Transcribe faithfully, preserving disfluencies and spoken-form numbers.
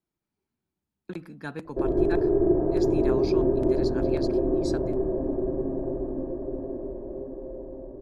Golik gabeko partidak ez dira oso interesgarriak izaten.